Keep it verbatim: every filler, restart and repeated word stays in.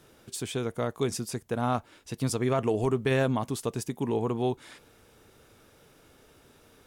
což je taková jako instituce, která se tím zabývá dlouhodobě, má tu statistiku dlouhodobou.